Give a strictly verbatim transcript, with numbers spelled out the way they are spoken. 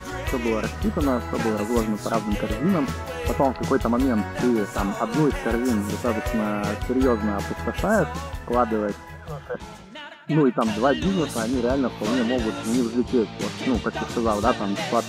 все было рассчитано, все было разложено по разным корзинам. Потом в какой-то момент ты там одну из корзин достаточно серьезно опустошаешь, складываешь. Ну и там два бизнеса, они реально вполне могут не взлететь. Вот, ну, как ты сказал, да, там склад